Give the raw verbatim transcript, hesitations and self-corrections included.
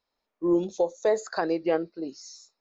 room for First Canadian Place.